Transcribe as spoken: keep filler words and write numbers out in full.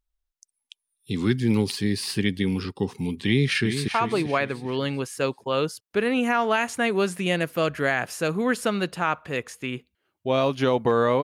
И выдвинулся из среды мужиков мудрейший. Probably why the ruling was so close. But anyhow, last night was the N F L draft. So who were some of the top picks, Steve? Well, Joe Burrow,